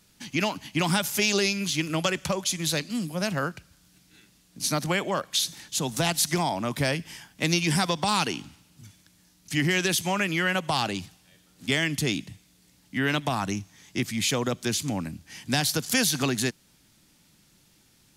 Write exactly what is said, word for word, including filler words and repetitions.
You don't, you don't have feelings. You, nobody pokes you and you say, mm, well, that hurt. It's not the way it works. So that's gone, okay? And then you have a body. If you're here this morning, you're in a body. Guaranteed. You're in a body if you showed up this morning. And that's the physical existence.